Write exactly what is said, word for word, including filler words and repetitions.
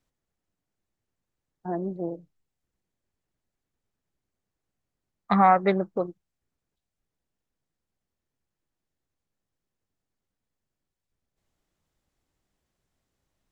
हाँ जी। हाँ बिल्कुल।